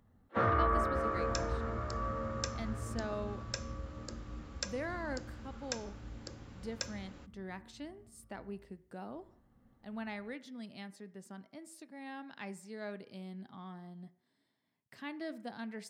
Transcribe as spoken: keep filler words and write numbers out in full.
I thought this was a great question. And so there are a couple different directions that we could go. And when I originally answered this on Instagram, I zeroed in on kind of the under,